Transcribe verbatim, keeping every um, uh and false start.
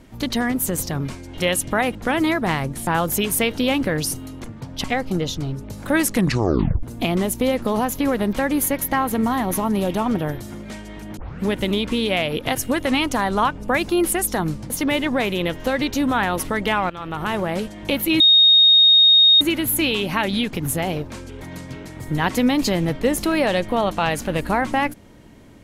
deterrent system, disc brake, front airbags, child seat safety anchors, air conditioning, cruise control, and this vehicle has fewer than thirty-six thousand miles on the odometer. With an E P A, it's with an anti-lock braking system, estimated rating of thirty-two miles per gallon on the highway, it's easy to see how you can save. Not to mention that this Toyota qualifies for the Carfax